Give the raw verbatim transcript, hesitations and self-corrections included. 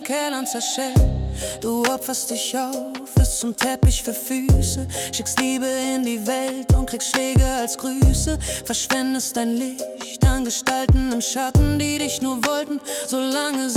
Kælderen sig selv. Du er op fast det sjovt, som Teppich für Füße. Schickst Liebe in die Welt und kriegst Schläge als Grüße. Verschwendest dein Licht an Gestalten im Schatten, die dich nur wollten, solange sie